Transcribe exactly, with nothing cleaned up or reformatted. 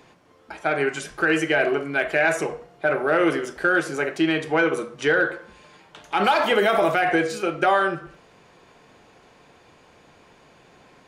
I thought he was just a crazy guy that lived in that castle. Had a rose, he was a curse, he was like a teenage boy that was a jerk. I'm not giving up on the fact that it's just a darn...